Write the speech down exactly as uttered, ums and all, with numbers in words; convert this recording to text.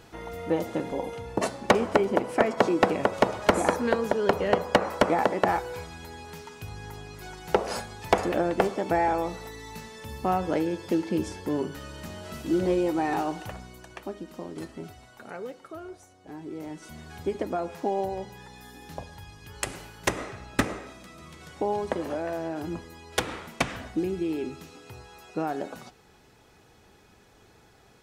vegetable. This is a fresh ginger. Yeah. It smells really good. Yeah, it does. So this is about probably two teaspoons. You need about, what do you call this thing? Garlic cloves? Uh, yes. This is about four, four uh, medium garlic.